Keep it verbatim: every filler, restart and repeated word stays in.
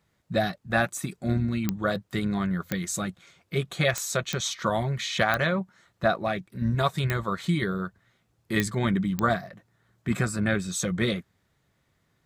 that that's the only red thing on your face. Like, it casts such a strong shadow that, like, nothing over here is going to be red because the nose is so big.